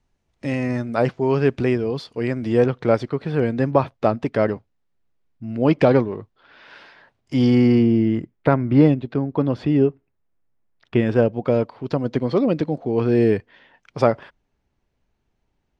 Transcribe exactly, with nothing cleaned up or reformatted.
En- hay juegos de Play dos hoy en día, los clásicos que se venden bastante caro, muy caro luego. Y también yo tengo un conocido que en esa época, justamente con solamente con juegos de, o sea,